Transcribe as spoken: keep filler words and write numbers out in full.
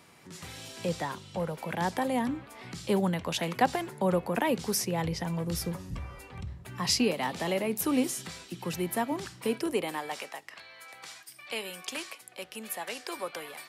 Eta orokorra atalean, eguneko sailkapen orokorra ikusi ahal izango duzu. Hasiera atalera itzuliz, ikus ditzagun gehitu diren aldaketak. Egin klik ekintza gehitu botoia.